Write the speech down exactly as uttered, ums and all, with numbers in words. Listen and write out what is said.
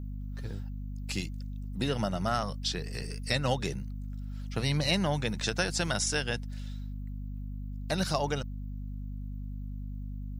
כן. כי בידרמן אמר שאין עוגן. עכשיו, אם אין עוגן, כשאתה יוצא מהסרט, אין לך עוגן